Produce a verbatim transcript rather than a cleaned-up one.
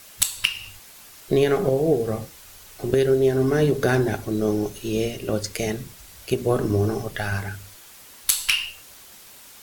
Nino Ouru obedo nino ma Uganda onongo iye loc ken ki bot muno otara.